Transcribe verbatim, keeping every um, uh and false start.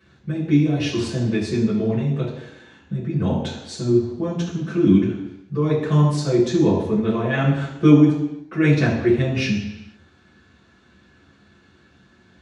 Maybe I shall send this in the morning, but maybe not, so won't conclude, though I can't say too often that I am, though with great apprehension.